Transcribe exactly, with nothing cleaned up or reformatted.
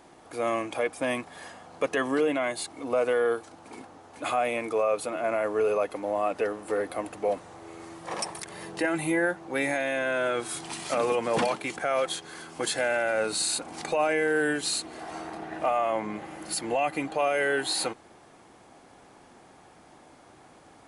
zone type thing, but they're really nice leather high-end gloves, and, and I really like them a lot. They're very comfortable. Down here we have a little Milwaukee pouch which has pliers, um, some locking pliers, some